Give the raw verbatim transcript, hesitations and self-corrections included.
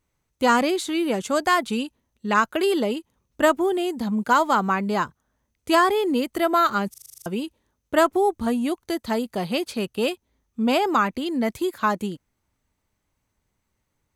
ત્યારે શ્રી યશોદાજી લાકડી લઈ પ્રભુને ધમકાવવા માંડ્યાં, ત્યારે નેત્રમાં આંસુ આવી પ્રભુ ભયયુક્ત થઈ કહે છે કે, મેં માટી નથી ખાધી.